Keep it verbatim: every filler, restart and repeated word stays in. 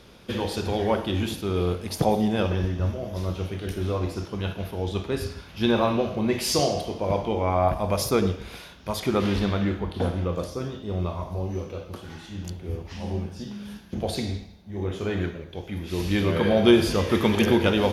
Dans cet endroit qui est juste euh, extraordinaire, bien évidemment. On a déjà fait quelques heures avec cette première conférence de presse. Généralement, on excentre par rapport à, à Bastogne, parce que la deuxième a lieu, quoi qu'il arrive, à Bastogne, et on a rarement eu à quatre comme celui-ci, donc euh, bravo, merci. Je pensais qu'il y aurait le soleil, mais bon, tant pis, vous avez oublié de le commander. C'est un peu comme Rico qui arrive à